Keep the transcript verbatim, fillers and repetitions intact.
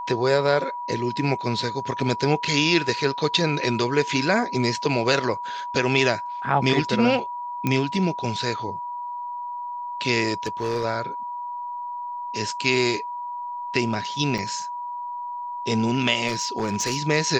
Te voy a dar el último consejo porque me tengo que ir. Dejé el coche en, en doble fila y necesito moverlo. Pero mira, Ah, mi ok, perdón. último, mi último consejo que te puedo dar es que te imagines en un mes o en seis meses